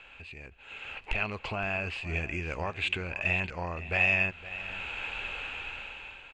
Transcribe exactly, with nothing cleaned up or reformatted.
You had piano class, you had either orchestra and or band.